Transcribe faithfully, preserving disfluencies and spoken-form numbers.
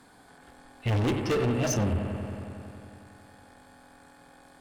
Er lebte in Essen.